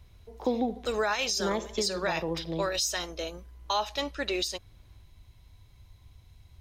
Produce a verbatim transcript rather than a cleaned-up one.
Клуб. The rhizome is erect or ascending, often producing